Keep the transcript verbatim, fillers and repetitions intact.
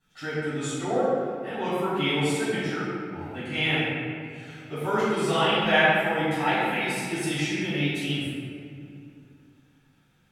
Trip to the store and look for Gable's signature on the can. The first design patent for a typeface is issued in eighteen